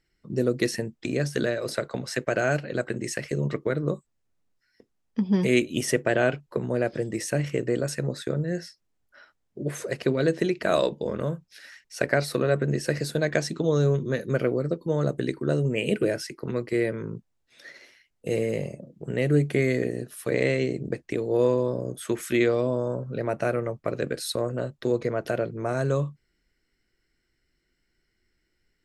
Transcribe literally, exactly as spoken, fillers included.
de lo que sentías, de la, o sea, como separar el aprendizaje de un recuerdo Ujú. eh, y separar como el aprendizaje de las emociones. Uf, es que igual es delicado, po, ¿no? Sacar solo el aprendizaje suena casi como de un, me, me recuerdo como la película de un héroe, así como que mm, eh, un héroe que fue, investigó, sufrió, le mataron a un par de personas, tuvo que matar al malo